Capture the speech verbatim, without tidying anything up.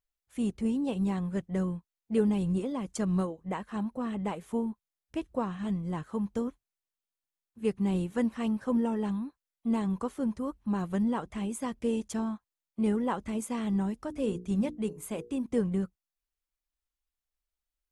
Phỉ Thúy nhẹ nhàng gật đầu, điều này nghĩa là Trầm Mậu đã khám qua đại phu, kết quả hẳn là không tốt. Việc này Vân Khanh không lo lắng, nàng có phương thuốc mà vấn lão thái gia kê cho, nếu lão thái gia nói có thể thì nhất định sẽ tin tưởng được.